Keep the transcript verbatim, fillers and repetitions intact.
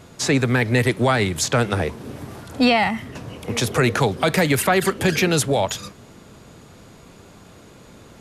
See the magnetic waves, don't they? Yeah. Which is pretty cool. OK, your favourite pigeon is what?